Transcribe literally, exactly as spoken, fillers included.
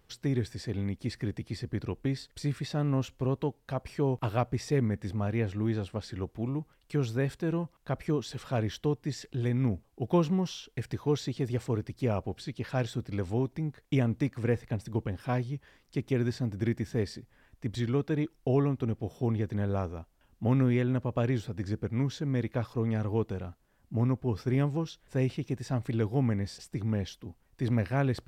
στήρες της Ελληνικής Κριτικής Επιτροπής ψήφισαν ως πρώτο κάποιο «Αγάπησέ με» της Μαρίας Λουίζας Βασιλοπούλου και ως δεύτερο κάποιο «Σε ευχαριστώ» της Λενού. Ο κόσμος ευτυχώς είχε διαφορετική άποψη και χάρη στο τηλεβότινγκ οι Αντίκ βρέθηκαν στην Κοπενχάγη και κέρδισαν την τρίτη θέση, την ψηλότερη όλων των εποχών για την Ελλάδα. Μόνο η Έλληνα Παπαρίζου θα την ξεπερνούσε μερικά χρόνια αργότερα. Μόνο που ο θρίαμβος θα είχε και τις αμφιλεγόμενες στιγμές του, τις μεγάλες